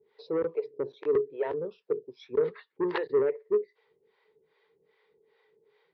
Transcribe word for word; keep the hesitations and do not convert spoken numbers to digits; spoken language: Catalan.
Són l'orquestració de pianos, percussió, timbres elèctrics i sintetizadors.